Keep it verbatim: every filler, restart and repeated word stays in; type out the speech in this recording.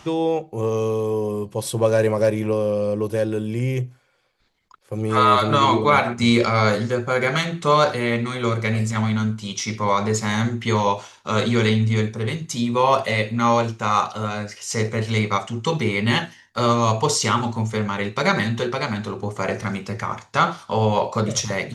eh, posso pagare magari lo- l'hotel lì? Fammi, Ah, fammi no, capire come guardi, funziona. eh, il pagamento eh, noi lo organizziamo in anticipo, ad esempio eh, io le invio il preventivo e una volta eh, se per lei va tutto bene eh, possiamo confermare il pagamento e il pagamento lo può fare tramite carta o codice